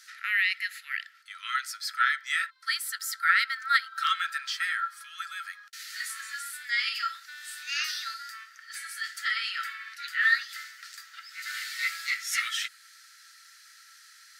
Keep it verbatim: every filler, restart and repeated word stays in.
Alright, go for it. You aren't subscribed yet? Please subscribe and like. Comment and share. Fully Living. This is a snail. Snail. This is a tail. Tail. So she...